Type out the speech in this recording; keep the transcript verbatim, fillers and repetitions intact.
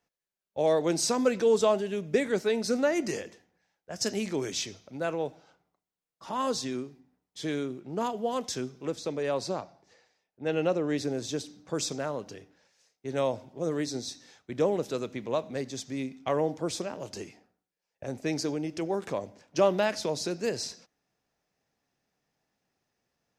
Or when somebody goes on to do bigger things than they did. That's an ego issue. And that will cause you to not want to lift somebody else up. And then another reason is just personality. You know, one of the reasons we don't lift other people up may just be our own personality and things that we need to work on. John Maxwell said this: